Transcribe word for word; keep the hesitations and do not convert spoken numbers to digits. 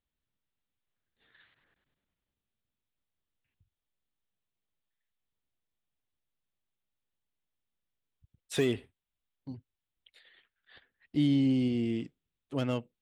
Sí. Y bueno.